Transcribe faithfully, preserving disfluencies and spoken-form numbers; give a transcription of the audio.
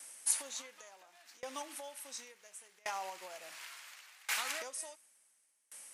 fugir dela. E eu não vou fugir desse ideal agora. Eu sou